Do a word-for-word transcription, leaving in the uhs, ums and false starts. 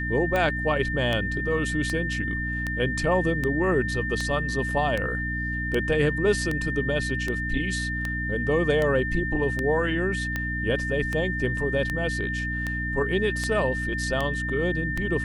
Go back, white man, to those who sent you, and tell them the words of the sons of fire, that they have listened to the message of peace, and though they are a people of warriors, yet they thank them for that message, for in itself it sounds good and beautiful.